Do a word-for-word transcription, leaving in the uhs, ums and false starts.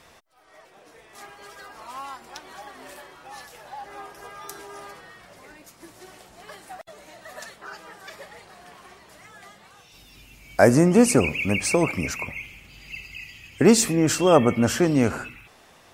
Один дятел написал книжку. Речь в ней шла об отношениях